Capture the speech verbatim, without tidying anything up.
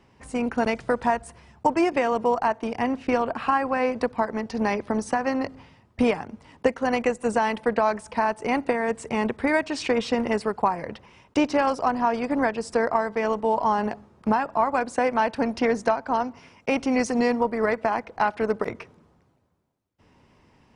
Vaccine clinic for pets will be available at the Enfield Highway Department tonight from seven p m The clinic is designed for dogs, cats, and ferrets, and pre-registration is required. Details on how you can register are available on my, our website, my twin tiers dot com. eighteen News at Noon will be right back after the break.